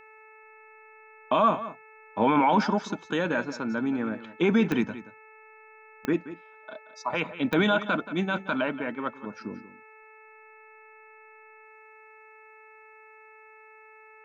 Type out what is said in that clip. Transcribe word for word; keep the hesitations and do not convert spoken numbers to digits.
اه، هو ما معهوش رخصة قيادة اساسا لامين يامال. ايه بدري ده؟ بد... صحيح، انت مين اكتر مين اكتر لعيب بيعجبك في برشلونة؟